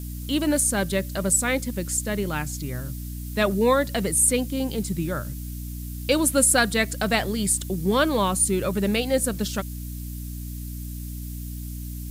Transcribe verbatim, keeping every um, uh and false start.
even the subject of a scientific study last year that warned of its sinking into the earth. It was the subject of at least one lawsuit over the maintenance of the structure.